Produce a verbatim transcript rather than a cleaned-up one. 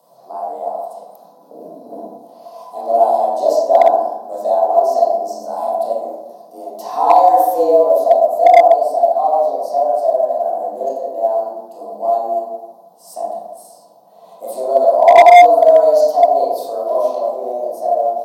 my reality. And what I have just done with that one sentence is I have taken the entire field of psychotherapy, psychology, et cetera, et cetera, and I've reduced it down to one sentence. If you look at all the various techniques for emotional healing, et cetera,